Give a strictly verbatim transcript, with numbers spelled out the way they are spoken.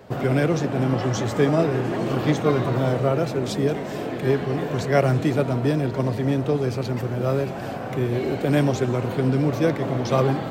Pioneros y tenemos un sistema de registro de enfermedades raras, el S I E R, que bueno, pues garantiza también el conocimiento de esas enfermedades que tenemos en la región de Murcia, que como saben